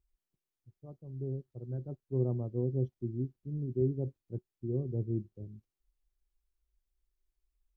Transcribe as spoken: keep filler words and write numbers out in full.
Això també permet als programadors escollir quin nivell d'abstracció desitgen.